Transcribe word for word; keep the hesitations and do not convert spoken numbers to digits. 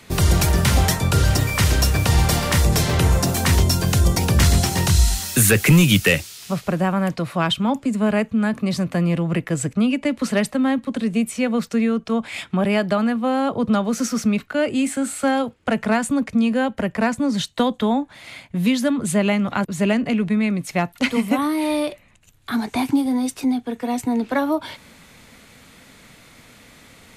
За книгите. В предаването Флашмоб идва ред на книжната ни рубрика за книгите. Посрещаме по традиция в студиото Мария Донева, отново с усмивка и с прекрасна книга. Прекрасна, защото виждам зелено. А зелен е любимия ми цвят. Това е... Ама тази книга наистина е прекрасна. Направо